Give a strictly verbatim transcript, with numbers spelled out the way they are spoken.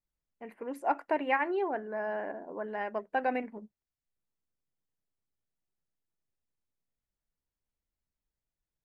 الفلوس اكتر يعني، ولا ولا بلطجة منهم؟